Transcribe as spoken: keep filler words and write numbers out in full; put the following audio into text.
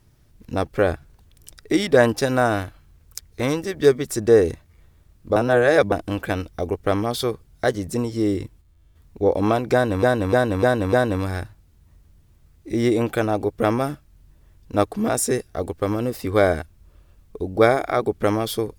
Na pra, eyi da nkyɛn a ɛndi bia bi te dɛ banara ɛyɛ ba nkran agoprama so agye din yie wɔ ɔman Ghana Ghana Ghana Ghana Ghana ha. Eyi nkran agoprama na Kumase agoprama no fi hɔ a ogua agoprama so